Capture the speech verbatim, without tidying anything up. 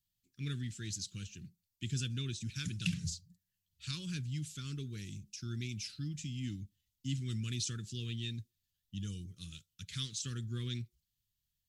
I'm going to rephrase this question because I've noticed you haven't done this. How have you found a way to remain true to you even when money started flowing in, you know, uh, accounts started growing?